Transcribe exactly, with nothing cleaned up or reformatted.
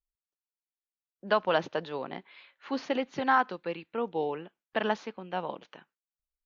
Dopo la stagione, fu selezionato per i Pro Bowl per la seconda volta.